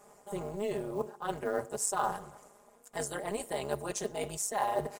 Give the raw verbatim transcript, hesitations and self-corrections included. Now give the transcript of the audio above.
nothing new under the sun. Is there anything of which it may be said